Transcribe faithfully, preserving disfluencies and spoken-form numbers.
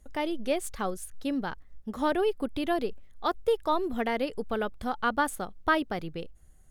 ସରକାରୀ guest house କିମ୍ବା ଘରୋଇ କୁଟୀରରେ ଅତି କମ୍ ଭଡ଼ାରେ ଉପଲବ୍ଧ ଆବାସ ପାଇପାରିବେ ।